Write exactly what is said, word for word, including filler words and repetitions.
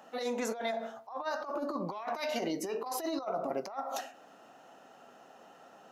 Increase गर्ने। अब तपाईको गर्दाखेरि चाहिँ कसरी गर्नु पर्यो त